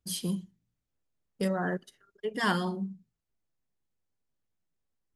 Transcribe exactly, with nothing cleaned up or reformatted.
Gente, eu acho legal.